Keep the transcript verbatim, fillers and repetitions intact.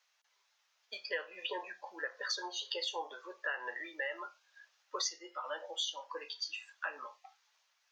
Hitler devient du coup la personnification de Wotan lui-même, possédé par l'inconscient collectif allemand.